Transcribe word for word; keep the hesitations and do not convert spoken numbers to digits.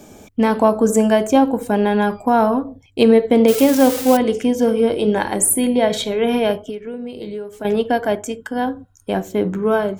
na kwa kuzingatia kufanana kwao, imependekezwa kuwa likizo hiyo ina asili ya sherehe ya Kirumi iliyofanyika katika ya Februari.